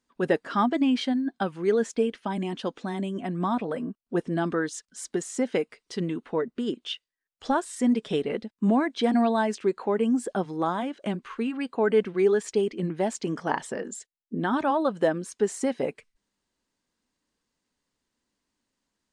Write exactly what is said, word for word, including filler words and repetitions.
With a combination of real estate financial planning and modeling with numbers specific to Newport Beach, plus syndicated, more generalized recordings of live and pre-recorded real estate investing classes, not all of them specific